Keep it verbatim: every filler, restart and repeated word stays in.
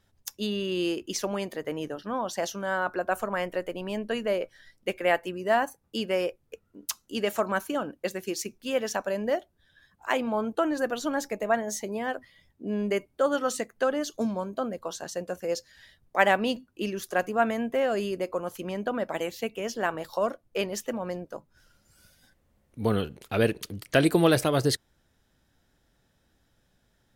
y, y son muy entretenidos, ¿no? O sea, es una plataforma de entretenimiento y de, de creatividad y de, y de formación. Es decir, si quieres aprender, hay montones de personas que te van a enseñar de todos los sectores un montón de cosas. Entonces, para mí, ilustrativamente y de conocimiento, me parece que es la mejor en este momento. Bueno, a ver, tal y como la estabas describiendo,